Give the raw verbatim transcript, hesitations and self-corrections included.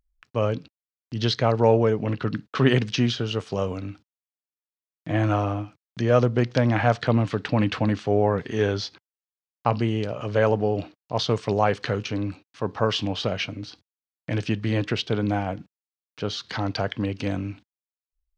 but you just got to roll with it when the creative juices are flowing. And uh, the other big thing I have coming for twenty twenty-four is I'll be available also for life coaching for personal sessions. And if you'd be interested in that, just contact me again.